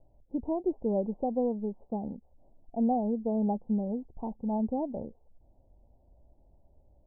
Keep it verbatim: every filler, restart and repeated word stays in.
He told the story to several of his friends, and they, very much amazed, passed it on to others.